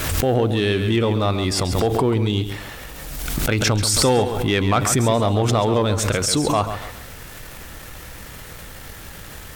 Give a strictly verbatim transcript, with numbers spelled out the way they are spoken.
v pohode, vyrovnaný, som pokojný, pričom sto je maximálna možná úroveň stresu a